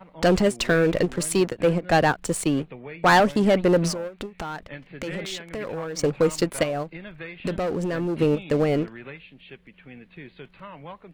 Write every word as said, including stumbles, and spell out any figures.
Dantes turned and perceived that they had got out to sea. While he had been absorbed in thought, they had shipped their oars and hoisted sail. The boat was now moving with the wind. The relationship between the two. So, Tom, welcome